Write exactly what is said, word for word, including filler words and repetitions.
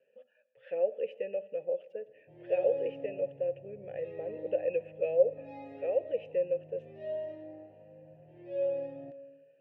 Brauche ich denn noch eine Hochzeit? Brauche ich denn noch da drüben einen Mann oder eine Frau? Brauche ich denn noch das?